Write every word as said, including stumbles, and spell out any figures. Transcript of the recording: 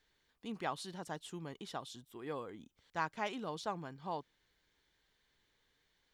并表示他才出门一小时左右而已。打开一楼上门后，